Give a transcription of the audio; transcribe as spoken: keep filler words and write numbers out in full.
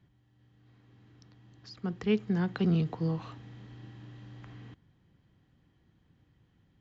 смотреть на каникулах